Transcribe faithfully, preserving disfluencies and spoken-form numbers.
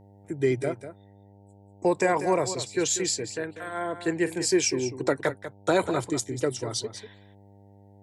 την data, πότε αγόρασες, ποιος είσαι, ποια είναι, ποια είναι η διεύθυνσή σου, που τα, τα έχουν αυτή στη δικιά τους βάση.